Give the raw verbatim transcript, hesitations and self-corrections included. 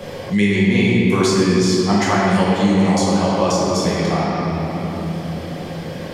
meaning me, versus I'm trying to help you and also help us at the same time.